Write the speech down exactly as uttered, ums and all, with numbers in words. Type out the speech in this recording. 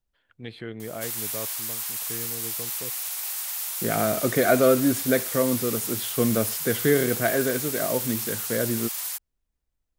Nicht irgendwie eigene Datenbanken kreieren oder sonst was. Ja, okay, also dieses Select From und so, das ist schon das, der schwerere Teil. Also es ist ja auch nicht sehr schwer, dieses